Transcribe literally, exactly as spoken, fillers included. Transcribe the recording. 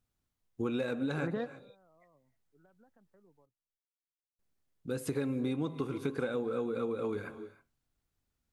واللي قبلها انا جاي كان. اه واللي قبلها كان حلو برضه. بس كان بيمطوا في الفكرة أوي أوي أوي أوي يعني.